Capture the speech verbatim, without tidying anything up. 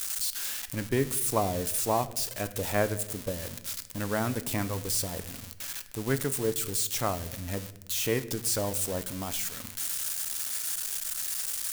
And a big fly flopped at the head of the bed, and around the candle beside him, the wick of which was charred and had shaped itself like a mushroom.